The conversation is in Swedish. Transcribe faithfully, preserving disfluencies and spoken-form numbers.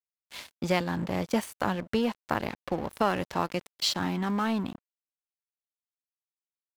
gällande gästarbetare på företaget China Mining.